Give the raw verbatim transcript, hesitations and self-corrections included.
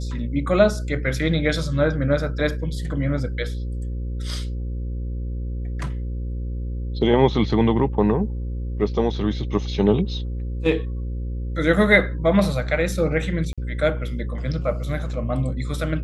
silvícolas que perciben ingresos anuales menores a tres punto cinco millones de pesos. Seríamos el segundo grupo, ¿no? Prestamos servicios profesionales. Sí. Pues yo creo que vamos a sacar eso, régimen simplificado de confianza para personas que te lo mando. Y justamente